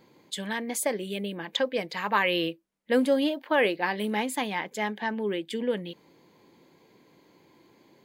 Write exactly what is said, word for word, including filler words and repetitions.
ဇွန်လ၂၄ရက်နေ့မှာထုတ်ပြန်ထားပါတယ်။လုံခြုံရေးအဖွဲ့တွေကလိမ်မိုင်းဆိုင်ရာအကြမ်းဖက်မှုတွေကျူးလွန်နေ